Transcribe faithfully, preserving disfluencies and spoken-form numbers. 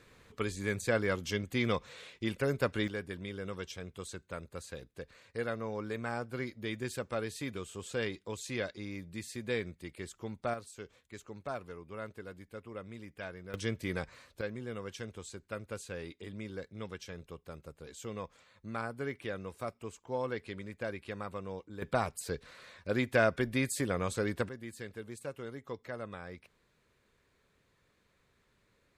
presidenziale argentino il trenta aprile del millenovecentosettantasette. Erano le madri dei desaparecidos, ossia i dissidenti che, che scomparvero durante la dittatura militare in Argentina tra il millenovecentosettantasei e il millenovecentottantatré. Sono madri che hanno fatto scuole che i militari chiamavano le pazze. Rita Pedizzi, la nostra Rita Pedizzi, ha intervistato Enrico Calamai.